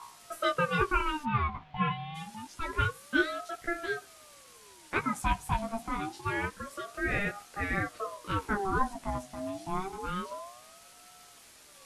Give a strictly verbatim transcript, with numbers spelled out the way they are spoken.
Sai do restaurante da conceituada, que é famosa pelas formas de amenidade.